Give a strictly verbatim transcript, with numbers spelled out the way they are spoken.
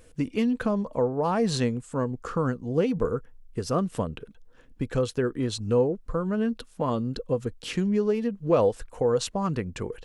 The income arising from current labor is unfunded because there is no permanent fund of accumulated wealth corresponding to it.